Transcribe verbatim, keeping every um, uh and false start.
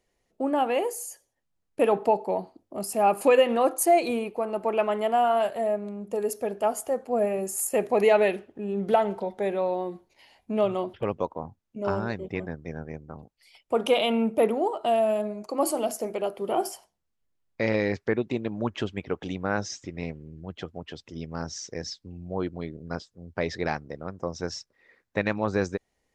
Una vez, pero poco. O sea, fue de noche y cuando por la mañana em, te despertaste, pues se podía ver el blanco, pero no, no, Solo poco. no, no, Ah, no, entiendo, no. entiendo, entiendo. Porque en Perú, em, ¿cómo son las temperaturas? Eh, Perú tiene muchos microclimas, tiene muchos, muchos climas, es muy, muy, una- un país grande, ¿no? Entonces, tenemos desde